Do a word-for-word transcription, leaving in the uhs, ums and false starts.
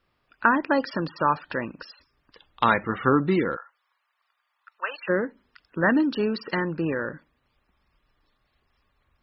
I'd like some soft drinks. I prefer beer. Waiter, lemon juice and beer.